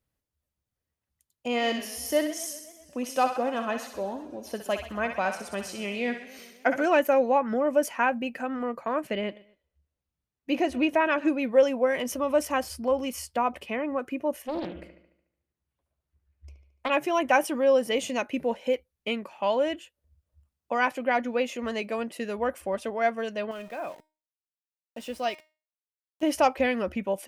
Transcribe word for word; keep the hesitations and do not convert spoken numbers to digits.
And since we stopped going to high school, well, since, like, my class is my senior year, I've realized that a lot more of us have become more confident because we found out who we really were, and some of us has slowly stopped caring what people think. And I feel like that's a realization that people hit in college or after graduation when they go into the workforce or wherever they wanna go. It's just like, they stop caring what people